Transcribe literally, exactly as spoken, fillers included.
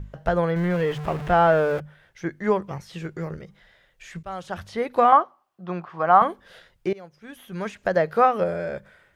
pas dans les murs et je parle pas, euh, je hurle, enfin si je hurle, mais je suis pas un charretier quoi, donc voilà. Et en plus, moi je suis pas d'accord, euh,